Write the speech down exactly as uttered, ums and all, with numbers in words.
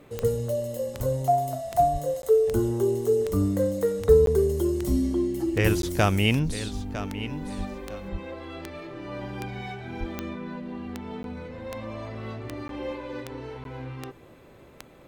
Els camins, els camins